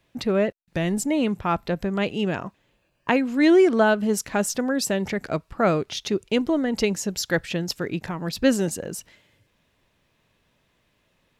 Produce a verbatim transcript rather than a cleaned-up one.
to it, Ben's name popped up in my email. I really love his customer-centric approach to implementing subscriptions for e-commerce businesses.